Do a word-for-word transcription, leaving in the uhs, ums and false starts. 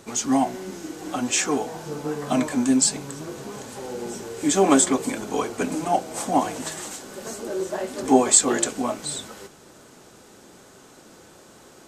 was wrong, unsure, unconvincing. He was almost looking at the boy, but not quite. The boy saw it at once.